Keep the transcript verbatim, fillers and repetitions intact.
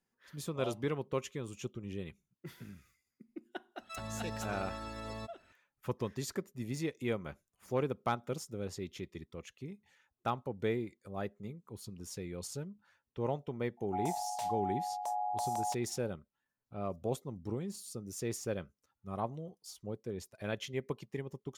В смисъл не разбирам от точки, но звучат унижени. В Атлантическата дивизия имаме Флорида Panthers деветдесет и четири точки, Tampa Bay Lightning осемдесет и осем, Торонто Maple Leafs, Go Leafs осемдесет и седем, Boston Bruins осемдесет и седем. Наравно с моите листа. Е, значи ние пък и тримата тук